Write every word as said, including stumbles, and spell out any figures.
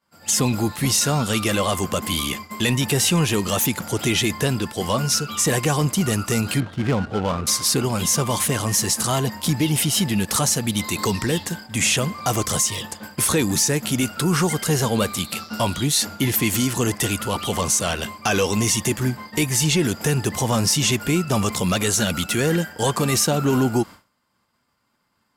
Son goût puissant régalera vos papilles. L'indication géographique protégée thym de Provence, c'est la garantie d'un thym cultivé en Provence, selon un savoir-faire ancestral qui bénéficie d'une traçabilité complète du champ à votre assiette. Frais ou sec, il est toujours très aromatique. En plus, il fait vivre le territoire provençal. Alors n'hésitez plus, exigez le thym de Provence I G P dans votre magasin habituel, reconnaissable au logo.